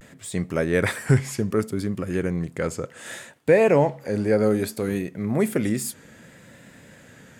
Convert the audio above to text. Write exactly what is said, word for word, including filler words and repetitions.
sin playera. Siempre estoy sin playera en mi casa. Pero el día de hoy estoy muy feliz.